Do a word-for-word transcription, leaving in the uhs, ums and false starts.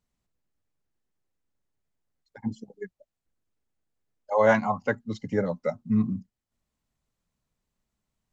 هو يعني اه محتاج فلوس كتيره وبتاع م- م.